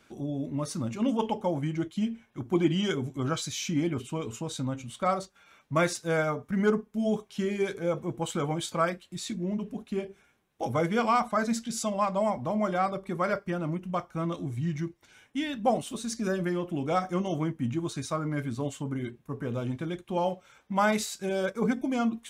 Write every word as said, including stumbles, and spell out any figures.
o, um assinante. Eu não vou tocar o vídeo aqui, eu poderia, eu já assisti ele, eu sou, eu sou assinante dos caras, mas é, primeiro porque é, eu posso levar um strike, e segundo porque, pô, vai ver lá, faz a inscrição lá, dá uma, dá uma olhada, porque vale a pena, é muito bacana o vídeo. E, bom, se vocês quiserem ver em outro lugar, eu não vou impedir, vocês sabem a minha visão sobre propriedade intelectual, mas é, eu recomendo que